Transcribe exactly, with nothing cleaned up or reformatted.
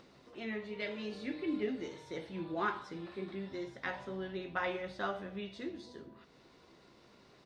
energy, that means you can do this if you want to. You can do this absolutely by yourself if you choose to.